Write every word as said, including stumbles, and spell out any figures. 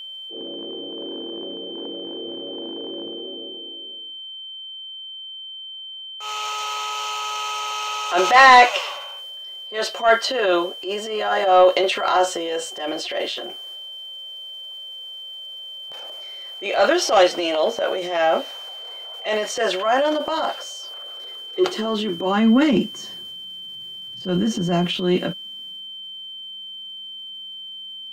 I'm back. Here's part two, E Z I O intraosseous demonstration. The other size needles that we have, and it says right on the box, it tells you by weight. So this is actually a